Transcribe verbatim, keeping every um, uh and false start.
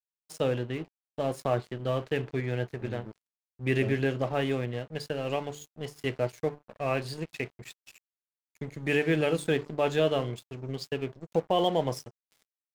asla öyle değil. Daha sakin, daha tempoyu yönetebilen, birebirleri daha iyi oynayan. Mesela Ramos Messi'ye karşı çok acizlik çekmiştir. Çünkü birebirlerde sürekli bacağı dalmıştır. Bunun sebebi de topu alamaması.